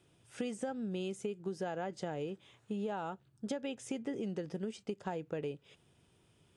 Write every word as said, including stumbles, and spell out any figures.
Prism में से गुजारा जाए या जब एक सिद्ध इंद्रधनुष दिखाई पड़े।